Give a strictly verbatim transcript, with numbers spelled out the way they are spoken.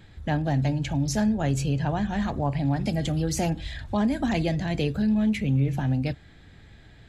兩個人並重申維持台灣海峽和平穩定嘅重要性，話呢個係印太地區安全與繁榮嘅